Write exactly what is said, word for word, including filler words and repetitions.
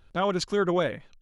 Now it is cleared away.